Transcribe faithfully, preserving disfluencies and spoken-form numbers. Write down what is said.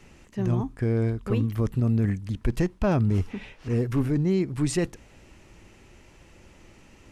Donc, euh, comme oui. votre nom ne le dit peut-être pas, mais euh, vous venez, vous êtes